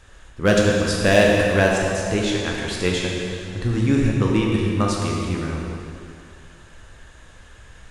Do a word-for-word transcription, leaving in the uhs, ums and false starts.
The regiment was fed and caressed at station after station until the youth had believed that he must be a hero.